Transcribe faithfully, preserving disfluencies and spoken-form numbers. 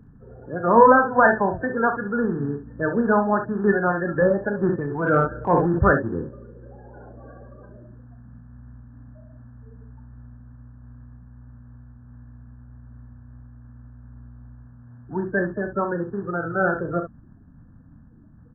There's a whole lot of white folks sick enough to believe that we don't want you living under them bad conditions with us because we prejudice. We say since so many people in America